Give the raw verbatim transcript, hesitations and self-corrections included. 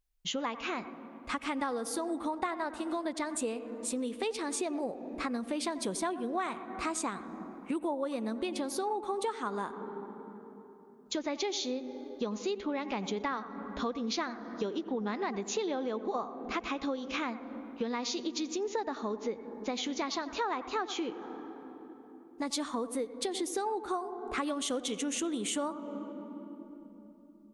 书来看，他看到了孙悟空大闹天宫的章节，心里非常羡慕，他能飞上九霄云外。他想，如果我也能变成孙悟空就好了。就在这时，永熙突然感觉到头顶上有一股暖暖的气流流过，他抬头一看，原来是一只金色的猴子在书架上跳来跳去。那只猴子正是孙悟空，他用手指住书里说：